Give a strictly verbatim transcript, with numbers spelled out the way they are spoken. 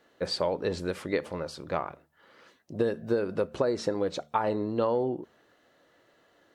Assault is the forgetfulness of God. The, the, the place in which I know